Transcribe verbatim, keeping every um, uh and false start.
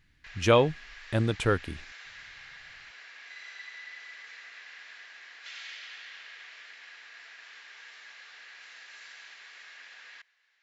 Joe and the Turkey.